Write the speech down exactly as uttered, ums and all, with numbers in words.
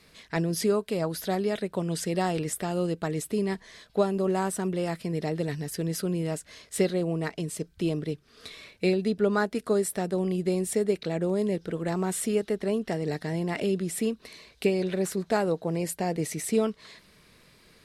Anunció que Australia reconocerá el Estado de Palestina cuando la Asamblea General de las Naciones Unidas se reúna en septiembre. El diplomático estadounidense declaró en el programa siete treinta de la cadena A B C que el resultado con esta decisión